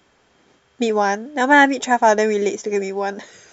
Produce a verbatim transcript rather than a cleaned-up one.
meet one nevermind ah meet twelve ah then we late still can meet one